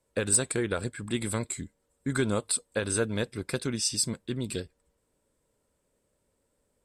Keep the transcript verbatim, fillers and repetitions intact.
Elles accueillent la République vaincue; huguenotes, elles admettent le catholicisme émigré.